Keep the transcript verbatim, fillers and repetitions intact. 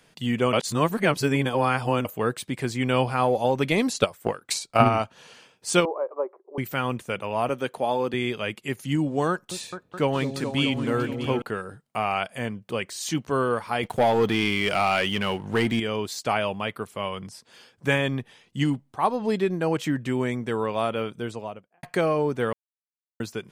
you don't know if so you know how enough works because you know how all the game stuff works. Mm. Uh, so like we found that a lot of the quality, like if you weren't going to be nerd poker uh, and like super high quality, uh, you know, radio style microphones, then you probably didn't know what you were doing. There were a lot of, there's a lot of echo. There are that